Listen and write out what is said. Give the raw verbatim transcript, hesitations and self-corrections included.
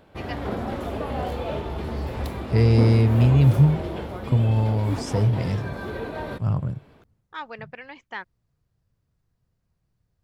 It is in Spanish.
Eh, mínimo como seis meses, más o menos. Ah, bueno, pero no es tanto.